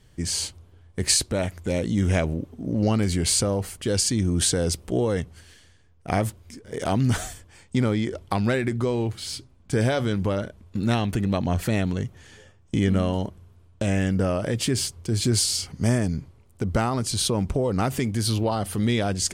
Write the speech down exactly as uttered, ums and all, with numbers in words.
expect that you have one as yourself, Jesse, who says, boy, I've, I'm, you know, I'm ready to go to heaven, but now I'm thinking about my family, you know, and uh, it's just, it's just, man, the balance is so important. I think this is why, for me, I just,